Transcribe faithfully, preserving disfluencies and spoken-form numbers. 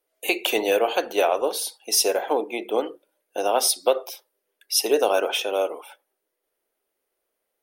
Ikken iruḥ ad d-yeɛḍes, iserreḥ i ugidun, dɣa sbeṭ, srid ɣer uḥecraruf.